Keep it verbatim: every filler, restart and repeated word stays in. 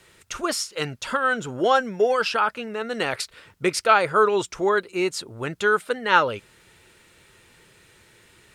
Twists and turns, one more shocking than the next, Big Sky hurtles toward its winter finale.